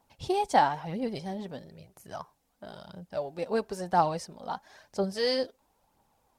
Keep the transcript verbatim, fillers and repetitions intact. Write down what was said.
黑甲好像有点像日本人的名字哦。呃，对，我也我也不知道为什么啦。总之，